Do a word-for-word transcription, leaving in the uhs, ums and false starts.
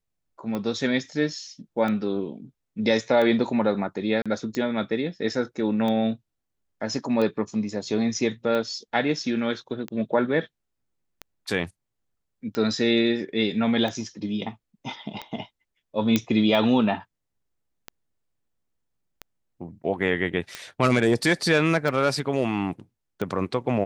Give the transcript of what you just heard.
como dos semestres cuando ya estaba viendo como las materias, las últimas materias, esas que uno hace como de profundización en ciertas áreas y uno escoge como cuál ver. Sí. Entonces eh, no me las inscribía o me inscribía en una. Ok, ok, ok. Bueno, mira, yo estoy estudiando una carrera así como mm, de pronto como